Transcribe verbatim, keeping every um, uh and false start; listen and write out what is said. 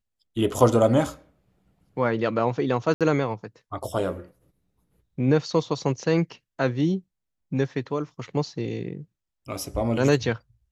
Il est proche de la mer? Ouais, il est, bah, en fait, il est en face de la mer, en fait. Incroyable. neuf cent soixante-cinq avis, neuf étoiles, franchement, c'est Ah, c'est pas mal rien du à tout. dire.